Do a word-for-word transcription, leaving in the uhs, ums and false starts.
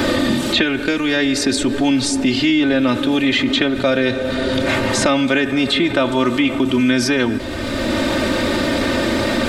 cel căruia îi se supun stihiile naturii și cel care s-a învrednicit a vorbi cu Dumnezeu.